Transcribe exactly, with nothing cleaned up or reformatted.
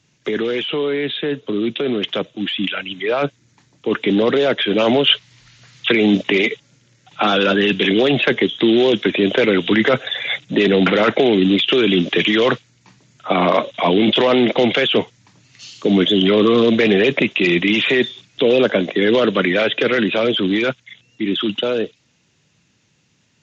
pero eso es el producto de nuestra pusilanimidad, porque no reaccionamos frente a la desvergüenza que tuvo el presidente de la República de nombrar como ministro del Interior a, a un truán confeso, como el señor Benedetti, que dice toda la cantidad de barbaridades que ha realizado en su vida y resulta de